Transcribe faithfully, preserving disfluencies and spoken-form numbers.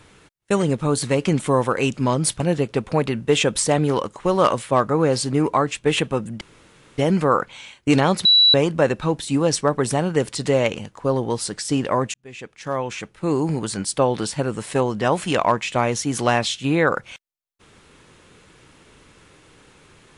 Filling a post vacant for over eight months, Benedict appointed Bishop Samuel Aquila of Fargo as the new Archbishop of Denver. The announcement was made by the Pope's U S representative today. Aquila will succeed Archbishop Charles Chaput, who was installed as head of the Philadelphia Archdiocese last year.